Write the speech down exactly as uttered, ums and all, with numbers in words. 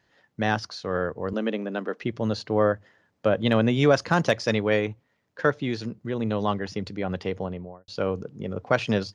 masks or or limiting the number of people in the store. But, you know, in the U S context anyway, curfews really no longer seem to be on the table anymore. So, you know, the question is,